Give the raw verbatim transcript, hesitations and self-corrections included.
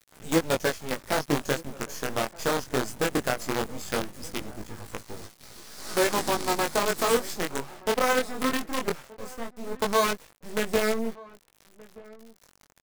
Jednocześnie każdy uczestnik otrzyma książkę z dedykacją od mistrza olimpijskiego Wojciecha Fortuny. Dojechał pan na metę, ale cały w śniegu. Poprawię się z góry próby. Ostatni wypochołek z medziami.